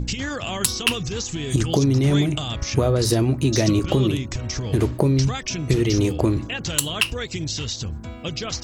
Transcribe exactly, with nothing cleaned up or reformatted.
ikumi n'imwe wabazamo igana ikumi rukumi bibiri n'ikumi